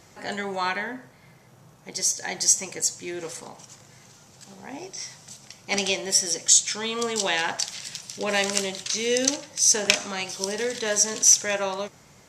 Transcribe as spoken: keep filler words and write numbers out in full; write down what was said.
underwater. I just, I just think it's beautiful. All right. And again, this is extremely wet. What I'm going to do so that my glitter doesn't spread all over,